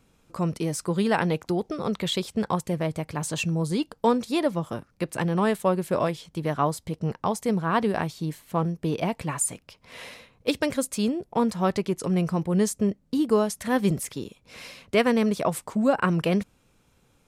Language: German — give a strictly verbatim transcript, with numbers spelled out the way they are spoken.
kommt ihr skurrile Anekdoten und Geschichten aus der Welt der klassischen Musik. Und jede Woche gibt's eine neue Folge für euch, die wir rauspicken aus dem Radioarchiv von B R Klassik. Ich bin Christine und heute geht's um den Komponisten Igor Strawinsky. Der war nämlich auf Kur am Genf